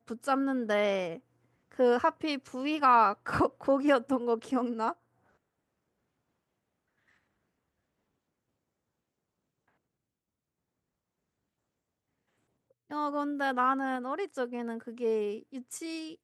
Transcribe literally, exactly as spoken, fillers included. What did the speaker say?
붙잡는데 그 하필 부위가 거, 거기였던 거 기억나? 야, 근데 나는 어릴 적에는 그게 유치,